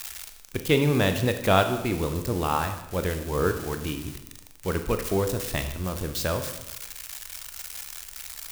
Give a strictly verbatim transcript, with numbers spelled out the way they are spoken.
But can you imagine that God will be willing to lie, whether in word or deed, or to put forth a phantom of himself?